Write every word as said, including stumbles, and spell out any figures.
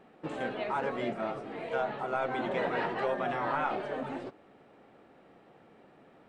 At Aviva that allowed me to get my, the job I now have.